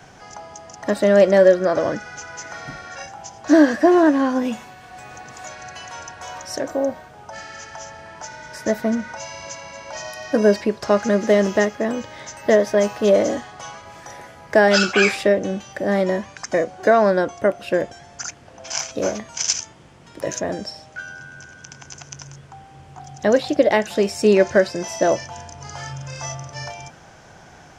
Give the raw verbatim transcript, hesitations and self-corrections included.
Actually, wait, no, there's another one. Oh, come on, Holly. Circle. Sniffing. Look at those people talking over there in the background. They're just like, yeah. Guy in a blue shirt and guy in a, or girl in a purple shirt. Yeah. They're friends. I wish you could actually see your person's self.